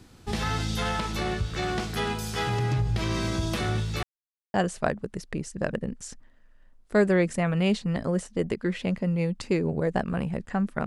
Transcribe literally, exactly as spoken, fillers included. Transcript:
Satisfied with this piece of evidence, further examination elicited that Grushenka knew, too, where that money had come from.